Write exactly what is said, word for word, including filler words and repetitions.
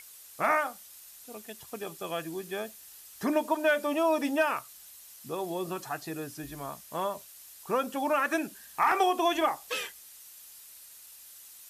어? 저렇게 철이 없어가지고 이제 등록금 낼 돈이 어딨냐? 너 원서 자체를 쓰지 마. 어? 그런 쪽으로는 하여튼 아무것도 거지 마.